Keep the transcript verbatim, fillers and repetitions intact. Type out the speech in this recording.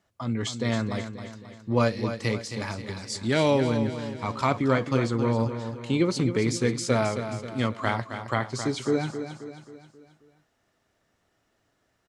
understand like what it takes to have good S E O and how copyright plays a role. Can you give us some basics, uh, you know, pra practices for that?